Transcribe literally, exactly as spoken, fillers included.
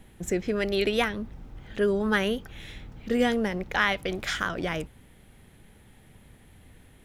หนังสือพิมพ์วันนี้หรือยังรู้ไหมเรื่องนั้นกลายเป็นข่าวใหญ่